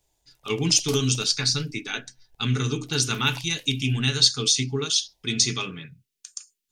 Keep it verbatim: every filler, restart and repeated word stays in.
Alguns turons d'escassa entitat, amb reductes de màquia i timonedes calcícoles, principalment.